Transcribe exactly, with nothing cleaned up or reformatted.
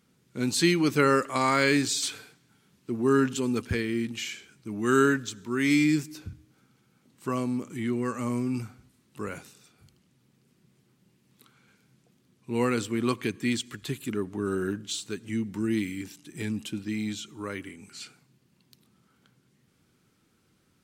and see with our eyes the words on the page, the words breathed from your own breath. Lord, as we look at these particular words that you breathed into these writings,